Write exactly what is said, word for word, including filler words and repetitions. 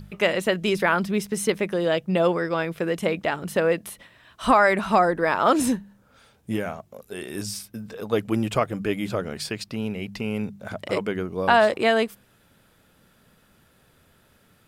Like I said, these rounds we specifically like know we're going for the takedown, so it's hard, hard rounds. Yeah. Is like when you're talking big, you're talking like sixteen, eighteen? How, how big are the gloves? Uh, yeah, like